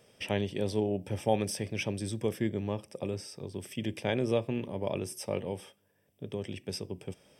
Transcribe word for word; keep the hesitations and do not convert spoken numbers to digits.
Wahrscheinlich eher so performance-technisch haben sie super viel gemacht, alles, also viele kleine Sachen, aber alles zahlt auf eine deutlich bessere Performance.